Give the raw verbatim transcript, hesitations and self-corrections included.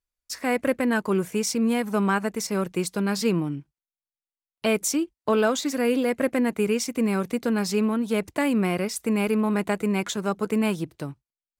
Πάσχα έπρεπε να ακολουθήσει μια εβδομάδα της εορτής των Αζίμων. Έτσι, ο λαός Ισραήλ έπρεπε να τηρήσει την εορτή των Αζίμων για επτά ημέρες στην έρημο μετά την έξοδο από την Αίγυπτο.